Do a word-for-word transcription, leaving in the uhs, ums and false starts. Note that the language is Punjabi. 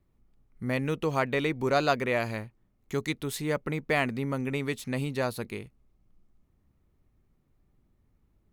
ਮੈਨੂੰ ਤੁਹਾਡੇ ਲਈ ਬੁਰਾ ਲੱਗ ਰਿਹਾ ਹੈ ਕਿਉਂਕਿ ਤੁਸੀਂ ਆਪਣੀ ਭੈਣ ਦੀ ਮੰਗਣੀ ਵਿੱਚ ਨਹੀਂ ਜਾ ਸਕੇ।